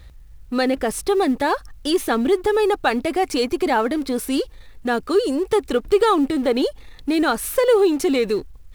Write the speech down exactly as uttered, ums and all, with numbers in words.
మన కష్టమంతా ఈ సమృద్ధమైన పంటగా చేతికి రావడం చూసి నాకు ఇంత తృప్తిగా ఉంటుందని నేను అస్సలు ఊహించలేదు.